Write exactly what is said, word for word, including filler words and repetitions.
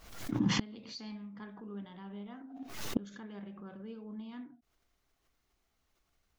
Felixen kalkuluen arabera, Euskal Herriko erdigunean